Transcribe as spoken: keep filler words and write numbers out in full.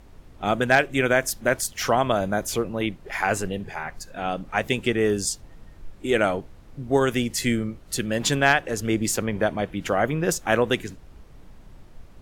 Um, and that, you know, that's that's trauma, and that certainly has an impact. Um, I think it is, you know, worthy to to mention that as maybe something that might be driving this. I don't think it's